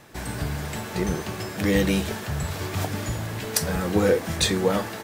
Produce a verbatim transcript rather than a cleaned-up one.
Didn't really uh, work too well.